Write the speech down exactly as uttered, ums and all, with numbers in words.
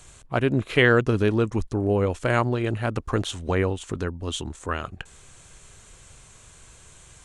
I didn't care that they lived with the royal family and had the Prince of Wales for their bosom friend.